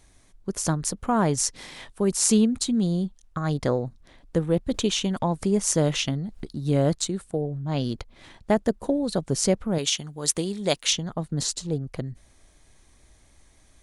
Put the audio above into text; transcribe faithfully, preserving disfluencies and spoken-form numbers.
with some surprise, for it seemed to me idle, the repetition of the assertion heretofore made, that the cause of the separation was the election of Mister Lincoln.